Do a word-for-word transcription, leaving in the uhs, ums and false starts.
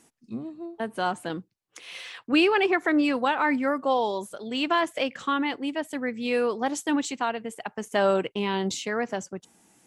Mm-hmm. That's awesome. We want to hear from you. What are your goals? Leave us a comment, leave us a review. Let us know what you thought of this episode and share with us what you